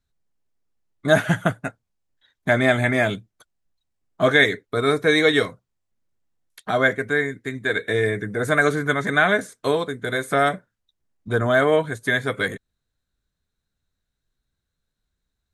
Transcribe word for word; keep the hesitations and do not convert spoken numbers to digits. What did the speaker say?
Genial, genial. Ok, pues entonces te digo yo. A ver, ¿qué te, te, inter- eh, ¿te interesan negocios internacionales o te interesa de nuevo gestión estratégica?